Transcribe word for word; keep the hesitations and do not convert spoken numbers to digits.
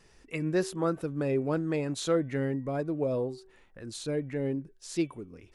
In this month of May, one man sojourned by the wells and sojourned secretly.